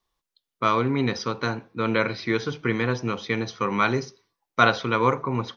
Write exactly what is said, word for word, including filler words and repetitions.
Paul, Minnesota, donde recibió sus primeras nociones formales para su labor como escultor.